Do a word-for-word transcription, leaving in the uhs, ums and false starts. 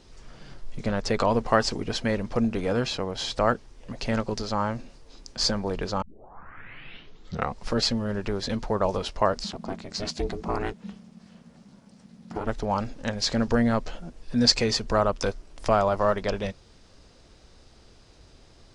You're going to take all the parts that we just made and put them together. So we'll start mechanical design, assembly design. Now, first thing we're going to do is import all those parts. So click existing component, product one, and it's going to bring up, in this case it brought up the file. I've already got it in.